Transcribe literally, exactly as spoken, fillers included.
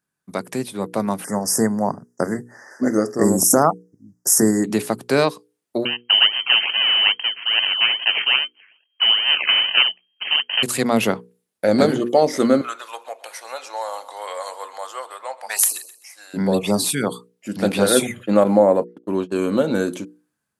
impacter, tu dois pas m'influencer moi, t'as vu? Et Exactement. ça, c'est des facteurs où c'est très majeur, Et t'as même, je vu? pense, même le développement personnel joue un, gros- un rôle majeur dedans Mais parce que c'est, si, par mais bien exemple, sûr, tu mais bien t'intéresses sûr. finalement à la psychologie humaine et tu